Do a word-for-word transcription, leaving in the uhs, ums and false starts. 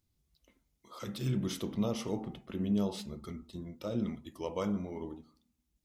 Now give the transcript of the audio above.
Мы хотели бы, чтобы наш опыт применялся на континентальном и глобальном уровнях.